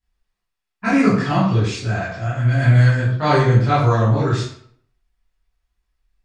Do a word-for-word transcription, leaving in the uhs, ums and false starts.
How do you accomplish that? Uh, and and, uh, it's probably even tougher on a motorc